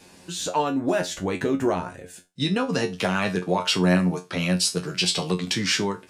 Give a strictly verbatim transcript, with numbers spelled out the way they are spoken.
On West Waco Drive. You know that guy that walks around with pants that are just a little too short?